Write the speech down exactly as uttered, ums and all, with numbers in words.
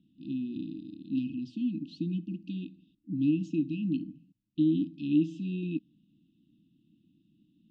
uh, la razón, sino porque me hace daño. Y ese